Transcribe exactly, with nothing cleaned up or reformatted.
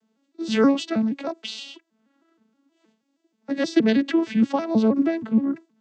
Zero Stanley Cups. I guess they made it to a few finals out in Vancouver.